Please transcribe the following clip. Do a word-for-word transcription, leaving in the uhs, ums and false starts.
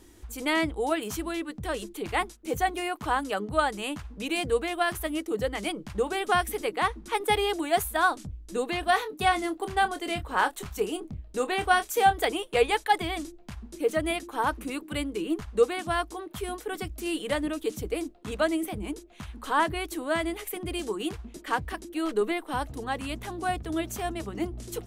지난 오월 이십오일부터 이틀간 대전교육과학연구원에 미래 노벨과학상에 도전하는 노벨과학 세대가 한자리에 모였어. 노벨과 함께하는 꿈나무들의 과학축제인 노벨과학 체험전이 열렸거든. 대전의 과학교육 브랜드인 노벨과학 꿈키움 프로젝트의 일환으로 개최된 이번 행사는 과학을 좋아하는 학생들이 모인 각 학교 노벨과학 동아리의 탐구활동을 체험해보는 축제